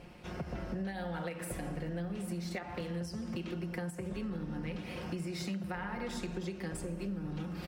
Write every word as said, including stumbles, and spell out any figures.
Não, Alexandra, não existe apenas um tipo de câncer de mama, né? Existem vários tipos de câncer de mama